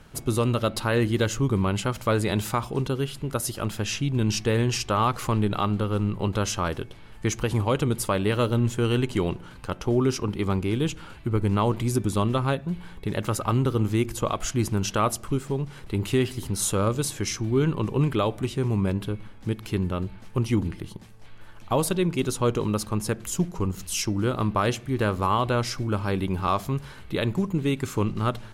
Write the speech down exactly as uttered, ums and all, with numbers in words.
als besonderer Teil jeder Schulgemeinschaft, weil sie ein Fach unterrichten, das sich an verschiedenen Stellen stark von den anderen unterscheidet. Wir sprechen heute mit zwei Lehrerinnen für Religion, katholisch und evangelisch, über genau diese Besonderheiten, den etwas anderen Weg zur abschließenden Staatsprüfung, den kirchlichen Service für Schulen und unglaubliche Momente mit Kindern und Jugendlichen. Außerdem geht es heute um das Konzept Zukunftsschule am Beispiel der Warder Schule Heiligenhafen, die einen guten Weg gefunden hat,